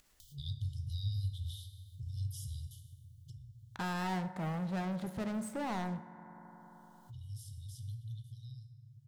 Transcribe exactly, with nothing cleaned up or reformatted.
Ah, então já é um diferencial.